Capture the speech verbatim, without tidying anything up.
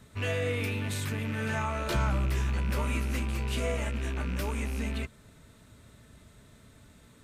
Scream it out loud. I know you think you can. I know you think you